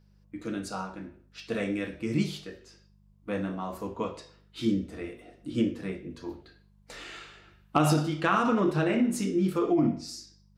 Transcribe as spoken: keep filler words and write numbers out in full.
Wir können sagen, strenger gerichtet, wenn er mal vor Gott hintre hintreten tut. Also die Gaben und Talente sind nie für uns.